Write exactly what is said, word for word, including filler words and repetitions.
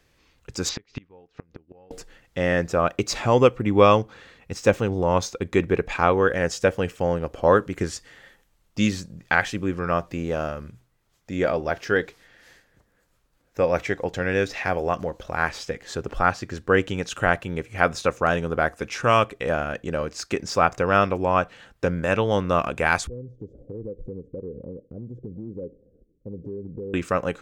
It's a sixty volt from DeWalt, and uh, it's held up pretty well. It's definitely lost a good bit of power, and it's definitely falling apart because these, actually, believe it or not, the um, the electric the electric alternatives have a lot more plastic. So the plastic is breaking, it's cracking. If you have the stuff riding on the back of the truck, uh, you know, it's getting slapped around a lot. The metal on the gas ones just hold up so much better. I'm just confused, like, on the durability front, like,